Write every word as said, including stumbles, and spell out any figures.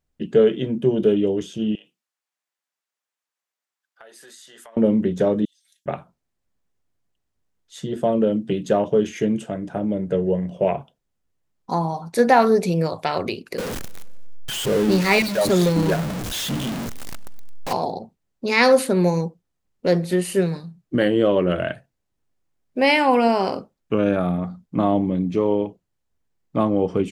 一个印度的游戏，还是西方人比较厉害吧？西方人比较会宣传他们的文化，哦，这倒是挺有道理的。所以你还有什么？哦，你还有什么冷知识吗？没有了欸。没有了。对啊，那我们就让我回去。